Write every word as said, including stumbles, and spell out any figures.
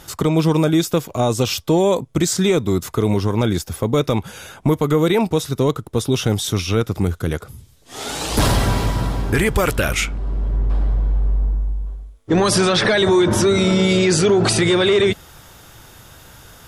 в Крыму журналистов, а за что преследуют в Крыму журналистов. Об этом мы поговорим после того, как послушаем сюжет от моих коллег. Репортаж. Эмоции зашкаливают из рук Сергея Валерьевича.